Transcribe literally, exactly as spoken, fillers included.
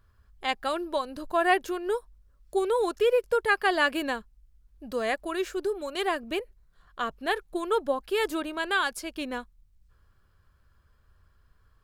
Account বন্ধ করার জন্য কোনও অতিরিক্ত টাকা লাগে না। দয়া করে শুধু মনে রাখবেন আপনার কোনও বকেয়া জরিমানা আছে কিনা।